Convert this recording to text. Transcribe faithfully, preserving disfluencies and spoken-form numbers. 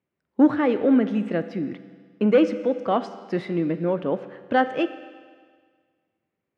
Hoe ga je om met literatuur? In deze podcast, Tussen Nu met Noordhof, praat ik